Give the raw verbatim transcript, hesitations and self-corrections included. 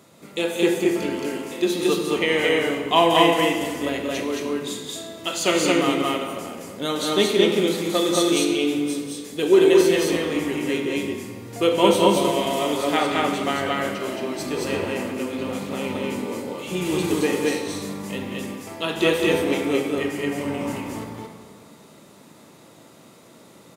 F fifty-three. This was, this was a pair of already black Jordans, a certain amount of. And I was thinking, thinking of some color schemes that wouldn't necessarily be related. But most of all, I was highly inspired by Jordan. Still had him, even though he was playing anymore. He was the best. And, and I definitely wake up every morning.